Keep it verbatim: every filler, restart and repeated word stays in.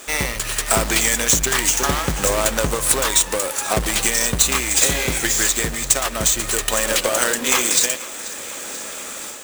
I be in the streets, no I never flex, but I be getting cheese. Freak bitch gave me top, now she complaining about her knees.